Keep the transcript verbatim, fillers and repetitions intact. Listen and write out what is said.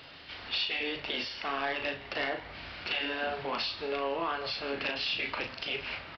She decided that there was no answer that she could give.